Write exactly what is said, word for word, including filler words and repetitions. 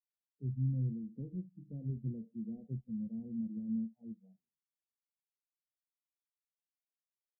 Es uno de los dos hospitales de la ciudad de General Mariano Álvarez.